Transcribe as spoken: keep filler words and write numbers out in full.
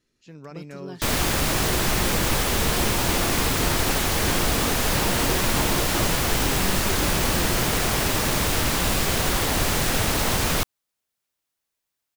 Runny nose.